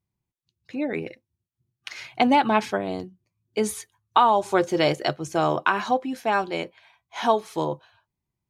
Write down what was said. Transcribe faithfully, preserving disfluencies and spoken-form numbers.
Period. And that, my friend, is all for today's episode. I hope you found it helpful.